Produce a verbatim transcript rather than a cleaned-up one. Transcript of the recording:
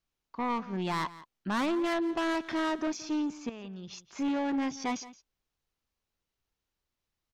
交付やマイナンバーカード申請に必要な写真